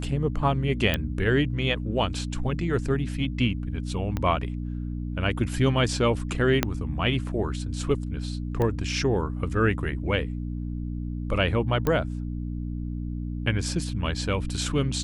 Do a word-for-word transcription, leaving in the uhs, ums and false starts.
came upon me again buried me at once twenty or thirty feet deep in its own body, and I could feel myself carried with a mighty force and swiftness toward the shore a very great way. But I held my breath, and assisted myself to swim